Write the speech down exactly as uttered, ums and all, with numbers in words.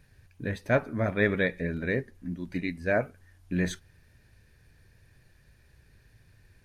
L'estat va rebre el dret d'utilitzar les